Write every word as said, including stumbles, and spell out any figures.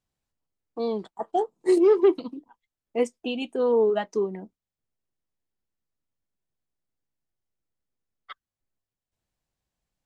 ¿Un gato? Espíritu gatuno.